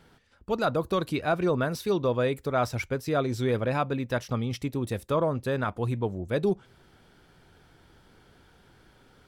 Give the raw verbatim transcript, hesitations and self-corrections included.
Podľa doktorky Avril Mansfieldovej, ktorá sa špecializuje v rehabilitačnom inštitúte v Toronte na pohybovú vedu,